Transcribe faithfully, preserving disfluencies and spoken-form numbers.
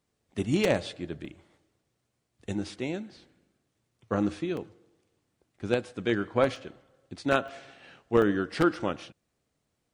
did he ask you to be? In the stands or on the field? Because that's the bigger question. It's not where your church wants you.